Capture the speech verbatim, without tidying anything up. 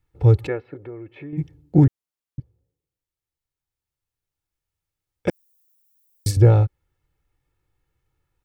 پادکست داروچی گوش سیزده